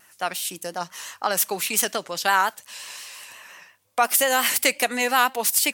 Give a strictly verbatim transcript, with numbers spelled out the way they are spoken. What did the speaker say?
starší teda, ale zkouší se to pořád. Pak teda ty krmivá postři